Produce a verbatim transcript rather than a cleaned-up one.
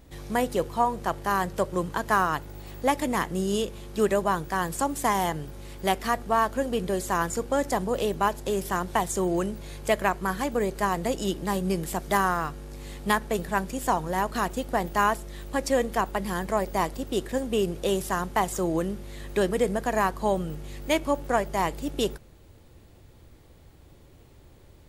ไม่เกี่ยวข้องกับการตกหลุมอากาศและขณะนี้อยู่ระหว่างการซ่อมแซมและคาดว่าเครื่องบินโดยสารซูเปอร์จัมโบ้เอบัส เอ สามแปดศูนย์ จะกลับมาให้บริการได้อีกในหนึ่งสัปดาห์นับเป็นครั้งที่สองแล้วค่ะที่ Qantas เผชิญกับปัญหารอยแตกที่ปีกเครื่องบิน เอ สามแปดศูนย์ โดยเมื่อเดือนมกราคมได้พบรอยแตกที่ปีก